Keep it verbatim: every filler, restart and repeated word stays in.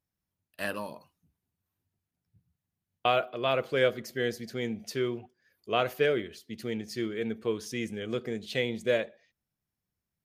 at all. Uh, a lot of playoff experience between the two, a lot of failures between the two in the postseason. They're looking to change that